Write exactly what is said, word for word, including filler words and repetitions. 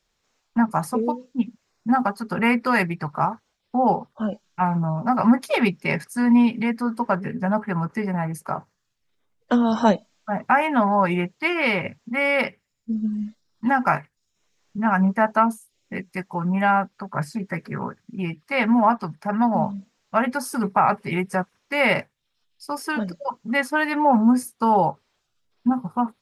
なんかそこえー、に、なんかちょっと冷凍エビとかを、はい。あの、なんかむきエビって普通に冷凍とかでじゃなくても売ってるじゃないですか。ああ、はい。はい。ああいうのを入れて、で、うん、なんか、なんか煮立たせて、こう、ニラとか椎茸を入れて、もうあと卵、うん、割とすぐパーって入れちゃって、そうすると、はい。で、それでもう蒸すと、なんかふわ